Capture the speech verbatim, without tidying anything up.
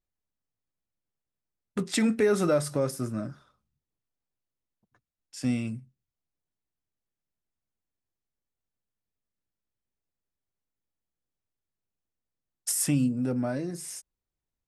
Tinha um peso das costas, né? Sim. Sim, ainda mais.